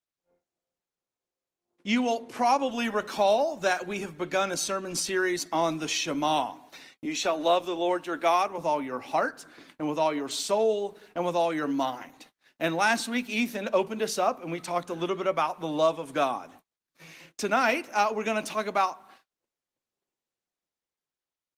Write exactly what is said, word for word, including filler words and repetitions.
You will probably recall that we have begun a sermon series on the Shema. You shall love the Lord your God with all your heart and with all your soul and with all your mind. And last week, Ethan opened us up and we talked a little bit about the love of God. Tonight, uh, we're going to talk about